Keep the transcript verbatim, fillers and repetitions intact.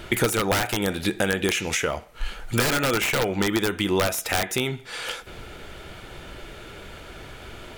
because they're lacking an, an additional show. If they had another show, maybe there'd be less tag team.